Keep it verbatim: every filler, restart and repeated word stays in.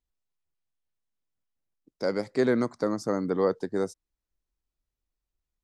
طب احكي لي نكتة مثلا دلوقتي كده.